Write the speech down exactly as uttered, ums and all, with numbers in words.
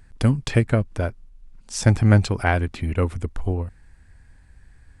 Don't take up that sentimental attitude over the poor.